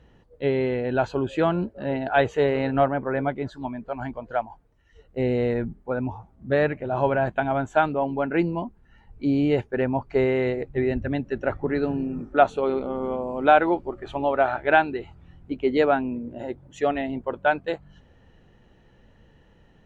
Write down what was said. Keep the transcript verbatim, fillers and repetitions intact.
eh, la solución eh, a ese enorme problema que en su momento nos encontramos. Eh, podemos ver que las obras están avanzando a un buen ritmo y esperemos que, evidentemente, transcurrido un plazo largo, porque son obras grandes y que llevan ejecuciones importantes,